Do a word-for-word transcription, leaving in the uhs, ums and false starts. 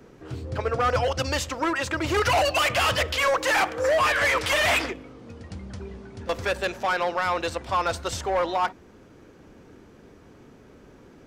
Coming around. Oh, the Mister Root is going to be huge. Oh my god, the Q-tip! What? Are you kidding? The fifth and final round is upon us. The score locked.